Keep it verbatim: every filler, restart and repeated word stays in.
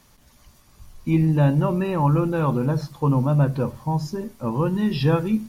Il l'a nommé en l'honneur de l'astronome amateur français René Jarry-Hessel.